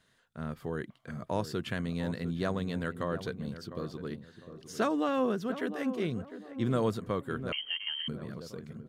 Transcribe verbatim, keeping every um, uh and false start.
uh, for uh, also chiming in and yelling in their cards at me, supposedly. Solo is what you're thinking, even though it wasn't poker. That movie I was thinking.